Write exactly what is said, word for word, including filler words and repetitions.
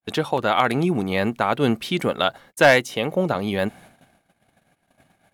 之后的二零一五年，达顿批准了在前工党议员